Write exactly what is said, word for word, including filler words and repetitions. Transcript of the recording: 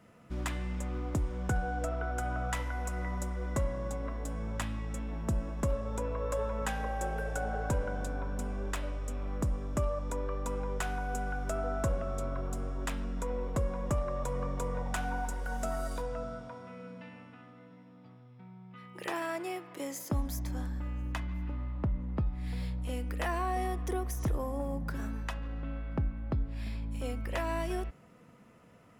Грани безумства играют друг с другом, играют.